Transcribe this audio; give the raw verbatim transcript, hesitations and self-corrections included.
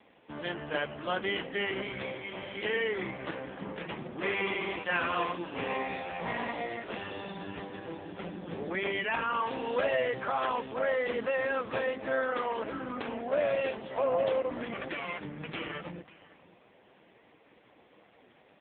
Since that bloody day, way down, way down, way across way, there's a girl who waits for me.